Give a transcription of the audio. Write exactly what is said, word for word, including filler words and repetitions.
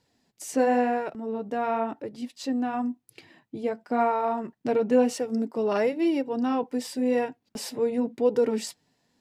Це молода дівчина, яка народилася в Миколаєві, і вона описує свою подорож